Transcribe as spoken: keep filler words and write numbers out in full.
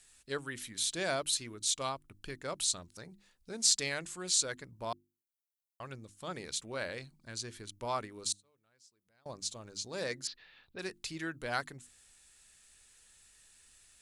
Every few steps, he would stop to pick up something, then stand for a second bob down in the funniest way, as if his body was so nicely balanced on his legs that it teetered back and forth.